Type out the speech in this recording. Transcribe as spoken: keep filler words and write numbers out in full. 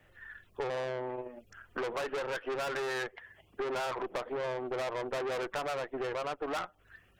con los bailes regionales de la agrupación de la rondalla oretana de aquí de Granátula,